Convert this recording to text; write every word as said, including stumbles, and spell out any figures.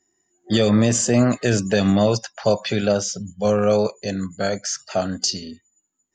Wyomissing is the most populous borough in Berks County.